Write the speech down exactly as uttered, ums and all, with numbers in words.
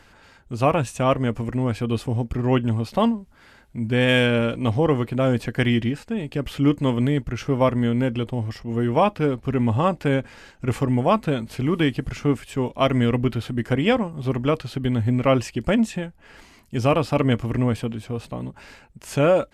Зараз ця армія повернулася до свого природнього стану, де нагору викидаються кар'єристи, які абсолютно вони прийшли в армію не для того, щоб воювати, перемагати, реформувати. Це люди, які прийшли в цю армію робити собі кар'єру, заробляти собі на генеральські пенсії. І зараз армія повернулася до цього стану. Це